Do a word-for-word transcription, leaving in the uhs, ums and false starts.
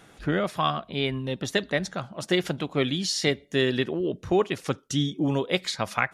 høre fra en bestemt dansker. Og Stefan, du kan jo lige sætte lidt ord på det, fordi Uno X har faktisk